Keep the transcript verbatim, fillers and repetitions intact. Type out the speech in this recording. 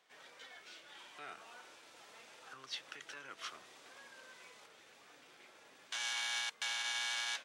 Oh. Where did you pick that up from?